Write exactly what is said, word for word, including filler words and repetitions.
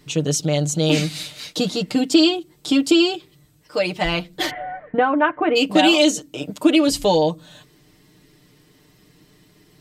picture this man's name. Kiki Kuti? Cutie? Quiddy Pay. No, not Quiddy. Quiddy no. is Quiddy was full.